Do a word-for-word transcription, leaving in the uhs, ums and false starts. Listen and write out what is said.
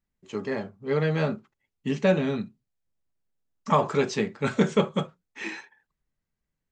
쪽에. 왜 그러면, 일단은, 어, 그렇지. 그래서